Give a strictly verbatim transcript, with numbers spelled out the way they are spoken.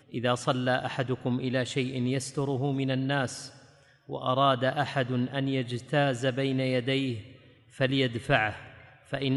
إذا صلى أحدكم إلى شيء يستره من الناس وأراد أحد أن يجتاز بين يديه فليدفعه، فإن